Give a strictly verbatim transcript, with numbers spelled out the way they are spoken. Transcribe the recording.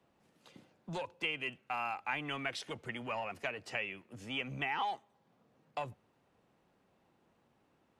Look, David, uh, I know Mexico pretty well, and I've got to tell you, the amount of